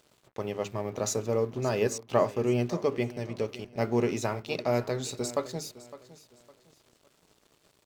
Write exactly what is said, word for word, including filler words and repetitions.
ponieważ mamy trasę Velo Dunajec, która oferuje nie tylko piękne widoki na góry i zamki, ale także satysfakcję